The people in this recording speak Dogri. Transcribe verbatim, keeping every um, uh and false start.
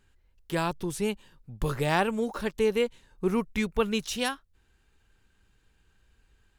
क्या तुसें बगैर मूंह् खट्टे दे रुट्टी उप्पर निच्छेआ ?